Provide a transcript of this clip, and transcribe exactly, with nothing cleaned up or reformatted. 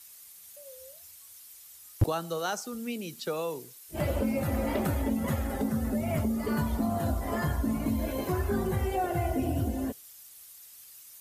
Cuando das un mini show.